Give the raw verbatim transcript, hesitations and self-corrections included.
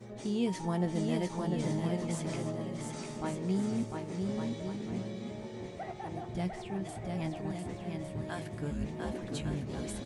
He is one of the medical geneticists by me, by me, by me, and the dexterous, dexterous, of good opportunities.